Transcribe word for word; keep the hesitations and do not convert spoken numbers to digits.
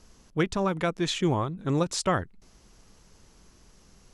Wait till I've got this shoe on and let's start.